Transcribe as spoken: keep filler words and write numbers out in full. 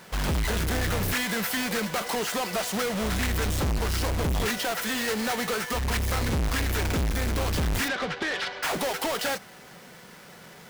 Cause big on feeding, feeding, back or slump, that's where we're leaving. Some got shot before he tried fleeing, now we got his block on family grieving. Then don't you feel like a bitch, I got a coach, I